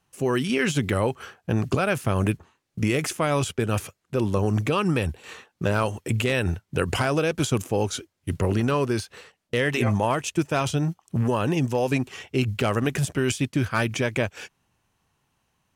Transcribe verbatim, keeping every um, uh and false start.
four years ago, and glad I found it, the X-Files spinoff, The Lone Gunmen. Now, again, their pilot episode, folks, you probably know this, aired yeah. in March two thousand one, involving a government conspiracy to hijack a